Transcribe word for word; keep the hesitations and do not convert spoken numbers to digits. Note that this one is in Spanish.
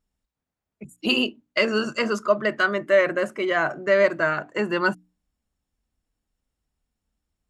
Sí, eso es eso es completamente verdad, es que ya de verdad es demasiado.